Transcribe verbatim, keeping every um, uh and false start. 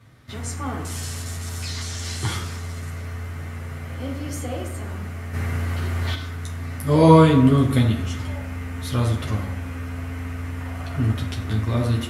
Just fine. If you say so. Ой, ну конечно. Сразу трое. Вот этот одноглазый.